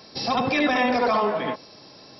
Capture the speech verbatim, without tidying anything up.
सबके bank account में